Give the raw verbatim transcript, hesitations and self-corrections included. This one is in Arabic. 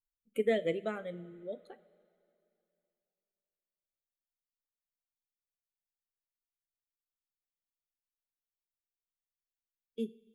كده غريبة عن الواقع. ايه